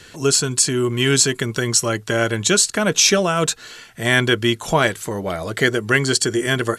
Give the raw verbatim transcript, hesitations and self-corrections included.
listen to music and things like that, and just kind of chill out and uh, be quiet for a while. Okay, that brings us to the end of our